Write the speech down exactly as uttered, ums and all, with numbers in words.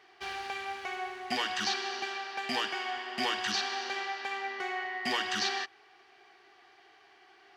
like it's, like, like it's, like it's.